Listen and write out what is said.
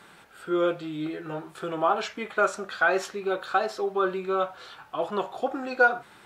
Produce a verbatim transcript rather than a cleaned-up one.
Für die für normale Spielklassen, Kreisliga, Kreisoberliga, auch noch Gruppenliga.